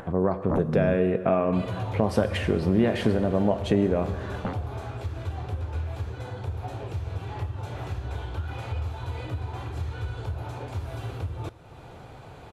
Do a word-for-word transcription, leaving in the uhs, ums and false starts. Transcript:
Have a wrap of the day, um, plus extras, and the extras are never much either.